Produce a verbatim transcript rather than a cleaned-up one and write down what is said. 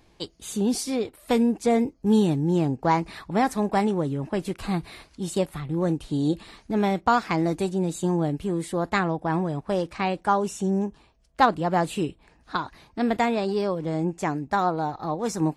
刑事纷争面面观，我们要从管理委员会去看一些法律问题，那么包含了最近的新闻，譬如说大楼管委会开高薪到底要不要去。好，那么当然也有人讲到了呃，为什么